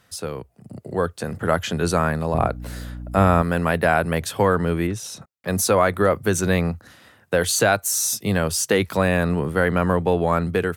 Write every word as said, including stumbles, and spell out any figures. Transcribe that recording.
so worked in production design a lot. Um, and my dad makes horror movies. And so I grew up visiting their sets, you know, Stakeland, a very memorable one, Bitter